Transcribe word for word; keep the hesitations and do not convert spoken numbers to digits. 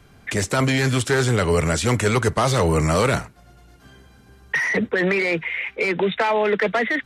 ¿Qué están viviendo ustedes en la gobernación? ¿Qué es lo que pasa, gobernadora? Pues mire, eh, Gustavo, lo que pasa es